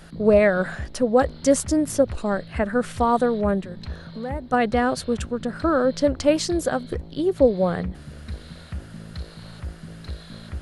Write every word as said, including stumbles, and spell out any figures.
Where, to what distance apart, had her father wandered, led by doubts which were to her temptations of the evil one?